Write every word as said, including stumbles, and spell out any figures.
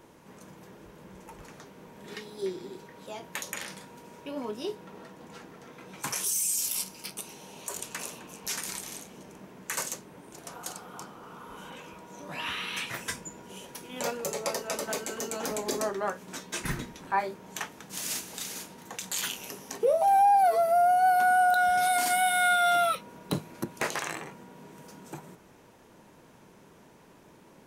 이, 셋. 이거 뭐지? 하이.